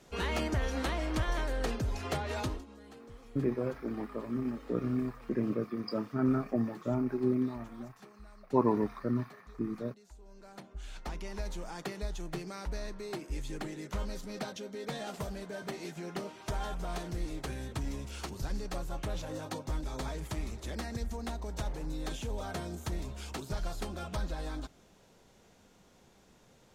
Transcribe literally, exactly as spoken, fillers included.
kandi baje umugabo n'umugore umwe kwirengagiza nkana umugambi w'Imana kororoka no kugwira. I can't let you, I can't let you be my baby. If you really promise me that you'll be there for me, baby. If you do right by me, baby. Uzandi basa pressure ya kupanga wifi. Chene nifuna kotabe ni assurance. Uzaka sunga banja yanga.